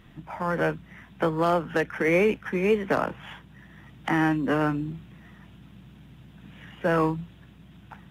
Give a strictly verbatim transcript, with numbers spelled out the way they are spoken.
part of the love that create, created us. And um, so